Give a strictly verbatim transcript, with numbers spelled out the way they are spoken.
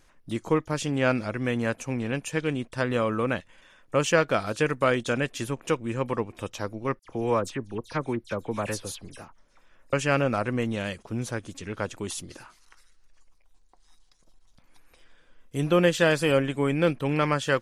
니콜 파시니안 아르메니아 총리는 최근 이탈리아 언론에 러시아가 아제르바이잔의 지속적 위협으로부터 자국을 보호하지 못하고 있다고 말했었습니다. 러시아는 아르메니아에 군사기지를 가지고 있습니다. 인도네시아에서 열리고 있는 동남아시아